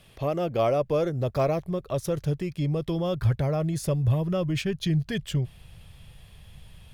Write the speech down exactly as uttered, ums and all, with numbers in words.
નફાના ગાળા પર નકારાત્મક અસર થતી કિંમતોમાં ઘટાડાની સંભાવના વિશે ચિંતિત છું.